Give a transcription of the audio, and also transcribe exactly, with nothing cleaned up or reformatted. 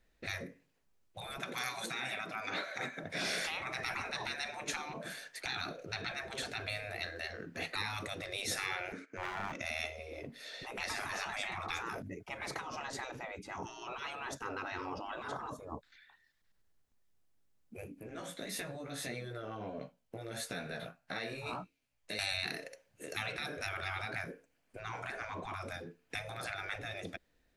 Eh, Uno te puede gustar y el otro no. Porque también depende mucho, claro, depende mucho también el, del pescado que utilizan, ¿no? Eh, que eso es muy importante. ¿Qué pescado suele ser el ceviche? ¿O no hay un estándar, digamos, o el más conocido? No estoy seguro si hay uno, uno estándar. Ahí, eh, ahorita, la verdad, la verdad que nombres no me acuerdo. de- Tengo unos en la mente de mis